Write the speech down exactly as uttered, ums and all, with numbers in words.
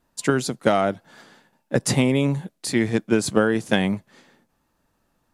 of God attaining to this very thing,